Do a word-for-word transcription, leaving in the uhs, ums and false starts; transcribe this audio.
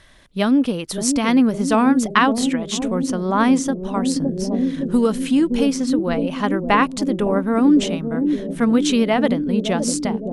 Young Gates was standing with his arms outstretched towards Eliza Parsons, who a few paces away had her back to the door of her own chamber, from which she had evidently just stepped.